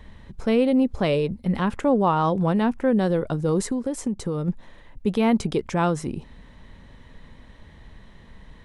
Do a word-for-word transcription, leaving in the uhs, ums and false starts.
Played and he played, and after a while, one after another of those who listened to him began to get drowsy.